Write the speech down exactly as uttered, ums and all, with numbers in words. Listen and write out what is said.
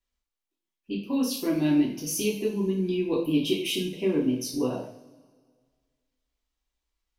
He paused for a moment to see if the woman knew what the Egyptian pyramids were.